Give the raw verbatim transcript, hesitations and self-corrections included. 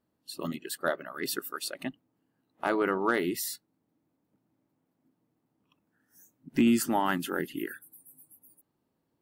So let me just grab an eraser for a second. I would erase these lines right here.